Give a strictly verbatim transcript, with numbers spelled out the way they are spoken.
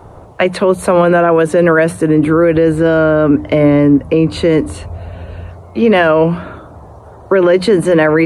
I told someone that I was interested in Druidism and ancient, you know, religions and everything.